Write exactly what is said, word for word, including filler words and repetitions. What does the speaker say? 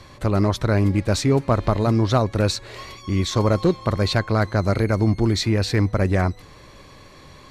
la nostra invitació per parlar amb nosaltres i, sobretot, per deixar clar que darrere d'un policia sempre hi ha